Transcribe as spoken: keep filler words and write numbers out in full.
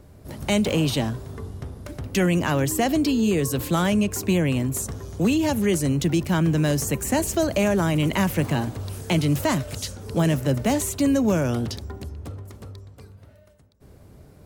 and Asia. During our seventy years of flying experience, we have risen to become the most successful airline in Africa, and in fact, one of the best in the world.